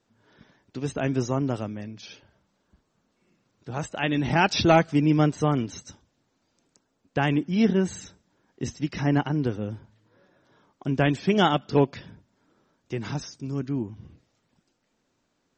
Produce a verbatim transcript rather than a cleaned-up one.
Du bist ein besonderer Mensch. Du hast einen Herzschlag wie niemand sonst. Deine Iris ist wie keine andere. Und dein Fingerabdruck, den hast nur du.